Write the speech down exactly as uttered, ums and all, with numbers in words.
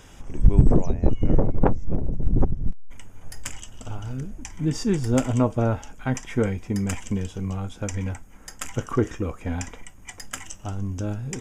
but it will dry out very nicely. Uh, this is uh, another actuating mechanism I was having a, a quick look at, and uh,